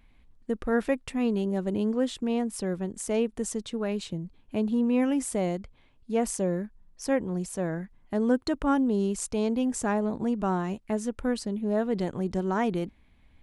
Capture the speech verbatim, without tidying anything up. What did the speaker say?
The perfect training of an English manservant saved the situation, and he merely said, "Yes, sir, certainly, sir," and looked upon me standing silently by as a person who evidently delighted